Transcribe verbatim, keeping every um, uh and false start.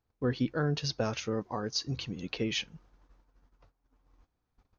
where he earned his Bachelor of Arts in Communication.